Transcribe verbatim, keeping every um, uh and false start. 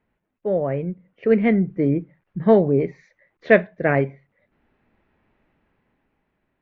boen, llwynhendy, mhowys, trefdraeth.